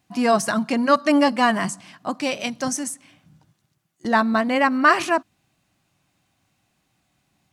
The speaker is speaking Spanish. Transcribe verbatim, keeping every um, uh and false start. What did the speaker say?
Dios, aunque no tenga ganas. Ok, entonces la manera más rápida